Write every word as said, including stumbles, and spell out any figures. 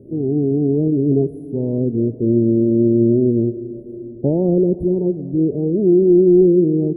ومن الصادقين. قالت رب أني